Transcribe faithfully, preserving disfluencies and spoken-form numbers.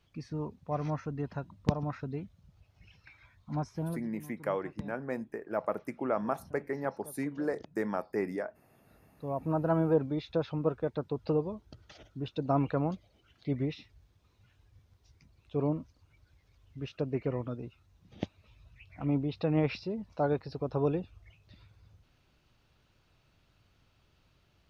Significa originalmente la partícula más pequeña posible de materia. তো আপনাদের আমি এর বিষটা সম্পর্কে একটা তথ্য দেব। বিষটার দাম কেমন, কি বিষ, চলুন বিষটার দিকে রওনা দিই। আমি বিষটা নিয়ে এসেছি, তার আগে কিছু কথা বলি।